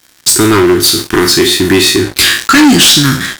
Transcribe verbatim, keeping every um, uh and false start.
останавливаться в процессе беседы? Конечно.